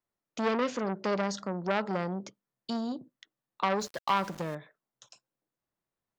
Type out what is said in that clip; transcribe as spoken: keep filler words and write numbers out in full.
Tiene fronteras con Rogaland y Aust-Agder.